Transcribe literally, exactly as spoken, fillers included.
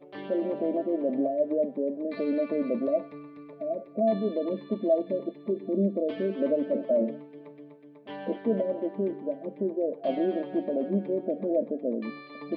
में कोई ना कोई बदलाव या जॉब में कोई ना कोई बदलाव आपका जो डोमेस्टिक लाइफ है उसको पूरी तरह से बदल सकता है। उसके बाद देखिए यहाँ से जो अगली दृष्टि पड़ेगी वो कैसे करते पड़ेगी।